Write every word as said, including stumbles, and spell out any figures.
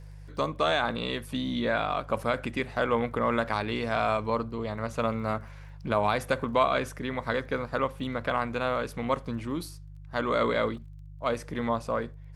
طنطا يعني في آه، كافيهات كتير حلوة ممكن اقول لك عليها برضو. يعني مثلا لو عايز تاكل بقى ايس كريم وحاجات كده حلوة، في مكان عندنا اسمه مارتن جوز، حلو قوي قوي، ايس كريم وعصاي.